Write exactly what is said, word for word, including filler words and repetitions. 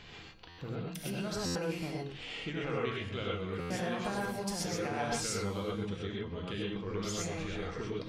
En los orígenes. ¿Quién es el origen? Claro, pero para muchas escalas. Pero aquí hay un problema con la resuelta.